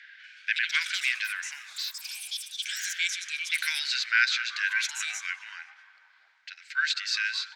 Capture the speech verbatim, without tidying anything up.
They may welcome me into their homes. He calls his masters' debtors one by one. To the first he says,